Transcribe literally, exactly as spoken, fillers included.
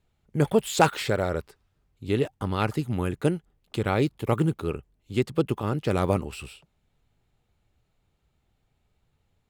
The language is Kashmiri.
مےٚ کھوٚت سخ شرارت ییٚلہ عمارتٕکۍ مٲلکن کرایہ ترٛۄگنہٕ کٔر ییٚتہ بہٕ دکان چلاوان اوسس۔